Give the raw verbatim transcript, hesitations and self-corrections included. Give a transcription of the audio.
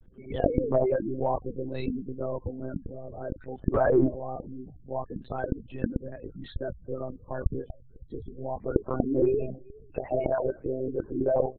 Yeah, anybody that you walk with a leg to develop a limp. Uh, I have folks riding a lot when you walk inside of the gym, and that if you step foot on the carpet, just walk with a firm leg, to hang out with them, if you know,